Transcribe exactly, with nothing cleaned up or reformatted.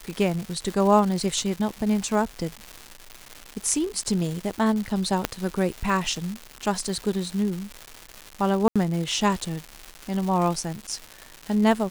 Again it was to go on as if she had not been interrupted. "It seems to me that man comes out of a great passion, just as good as new, while a woman is shattered, in a moral sense, and never